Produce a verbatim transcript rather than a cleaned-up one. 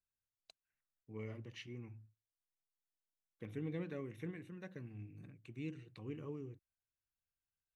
والباتشينو. كان فيلم جامد قوي. الفيلم الفيلم ده كان كبير طويل قوي.